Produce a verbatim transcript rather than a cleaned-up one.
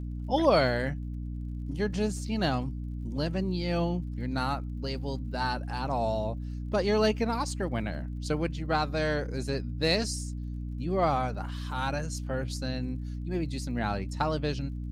Or you're just, you know, living you. You're not labeled that at all, but you're like an Oscar winner. So would you rather, is it this? You are the hottest person. You maybe do some reality television.